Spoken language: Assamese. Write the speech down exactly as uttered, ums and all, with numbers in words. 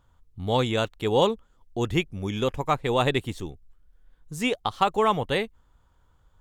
মই ইয়াত কেৱল অধিক মূল্য থকা সেৱাহে দেখিছোঁ, যি আশা কৰা মতে